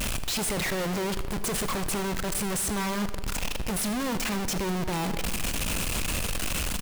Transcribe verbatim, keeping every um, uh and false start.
she said hurriedly, with difficulty repressing a smile. "It's really time to be in bed."